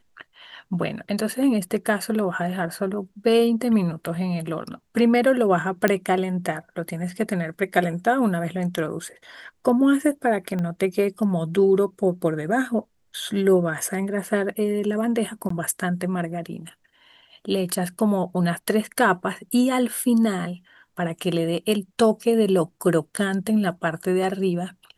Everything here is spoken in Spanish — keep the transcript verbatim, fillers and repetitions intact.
Bueno, entonces en este caso lo vas a dejar solo veinte minutos en el horno. Primero lo vas a precalentar, lo tienes que tener precalentado una vez lo introduces. ¿Cómo haces para que no te quede como duro por, por debajo? S- Lo vas a engrasar eh, la bandeja con bastante margarina. Le echas como unas tres capas y al final, para que le dé el toque de lo crocante en la parte de arriba,